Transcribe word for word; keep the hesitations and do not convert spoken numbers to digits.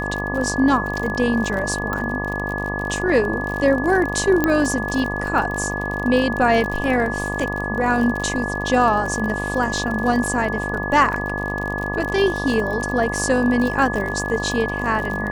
was not a dangerous one. True, there were two rows of deep cuts, made by a pair of thick, round-toothed jaws in the flesh on one side of her back, but they healed like so many others that she had had in her